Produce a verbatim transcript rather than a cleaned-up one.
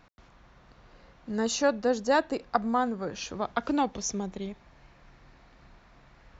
насчет дождя ты обманываешь в окно посмотри